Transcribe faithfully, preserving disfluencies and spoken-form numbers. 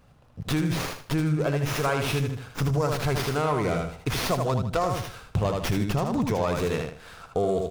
Do, do an installation for the worst case scenario if someone does plug two tumble dryers in it, or